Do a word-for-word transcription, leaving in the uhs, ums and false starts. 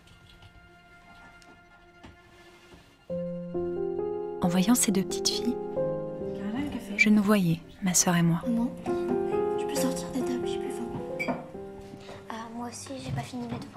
En voyant ces deux petites filles, je nous voyais, ma sœur et moi. Non, je peux sortir des tables, j'ai plus faim. Ah, moi aussi, j'ai pas fini mes devoirs.